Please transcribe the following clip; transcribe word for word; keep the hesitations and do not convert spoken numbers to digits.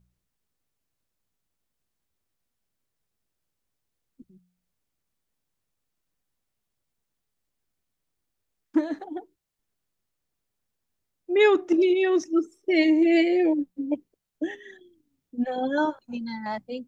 Meu Deus do céu! Não, menina, tem